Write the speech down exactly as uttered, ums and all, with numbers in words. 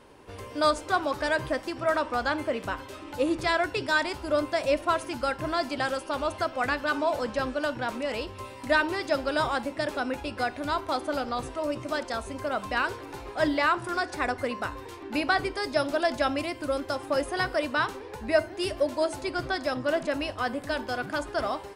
नष्ट मकार क्षतिपूरण प्रदान करिबा। एही चारोटी गाँव में तुरंत एफआरसी गठन, जिलार समस्त पड़ा ग्राम और जंगल ग्राम्य रे ग्राम्य जंगल अधिकार कमिटी गठन, फसल नष्ट होइथिबा चाषींकर बैंक और लैंप ऋण छाड़ करिबा, विवादित जंगल जमी रे तुरंत फैसला करिबा, व्यक्ति और गोष्ठीगत जंगल जमी अधिकार दरखास्तर